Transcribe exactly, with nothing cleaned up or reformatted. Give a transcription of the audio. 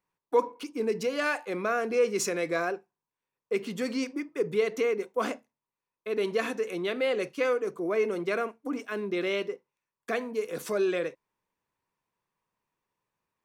ɓokki ina jeeya e mandeji Sénégal e ki jogii ɓiɓɓe biyeteeɗe ɓohe eɗe njahda e nyameele kewɗe ko wayno njaram ɓuri andireede kanje e follere.